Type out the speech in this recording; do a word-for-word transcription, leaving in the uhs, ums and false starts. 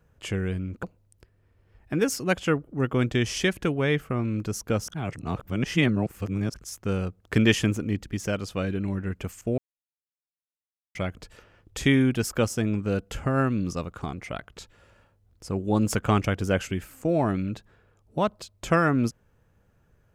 In this lecture, we're going to shift away from discussing the conditions that need to be satisfied in order to form a contract to discussing the terms of a contract. So once a contract is actually formed, what terms